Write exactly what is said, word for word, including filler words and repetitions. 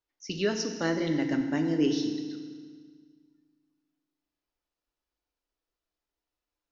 Siguió a su padre en la campaña de Egipto.